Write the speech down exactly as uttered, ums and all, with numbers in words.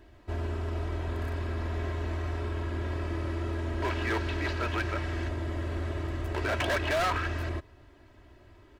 Ok, optimiste un truc là. On est à trois quarts.